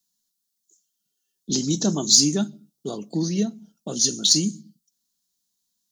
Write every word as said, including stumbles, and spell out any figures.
Limita amb Alzira, l'Alcúdia, Algemesí.